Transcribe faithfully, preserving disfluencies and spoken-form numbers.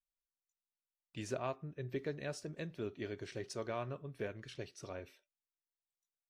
Diese Arten entwickeln erst im Endwirt ihre Geschlechtsorgane und werden geschlechtsreif.